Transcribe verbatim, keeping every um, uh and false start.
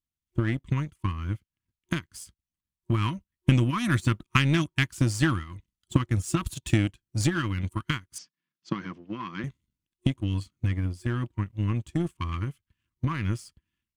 three point five x. Well, in the y-intercept, I know x is zero, so I can substitute zero in for x. So I have y equals negative zero point one two five minus